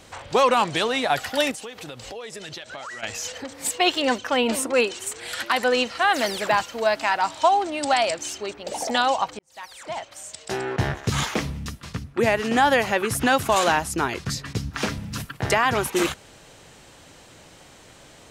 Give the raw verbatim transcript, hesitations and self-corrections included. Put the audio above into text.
Well done, Billy. A clean sweep to the boys in the jet boat race. Speaking of clean sweeps, I believe Herman's about to work out a whole new way of sweeping snow off his back steps. We had another heavy snowfall last night. Dad wants me to